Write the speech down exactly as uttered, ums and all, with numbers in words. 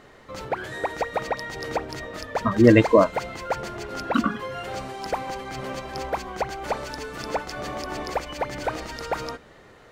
อ๋อเยี่ยเล็กกว่า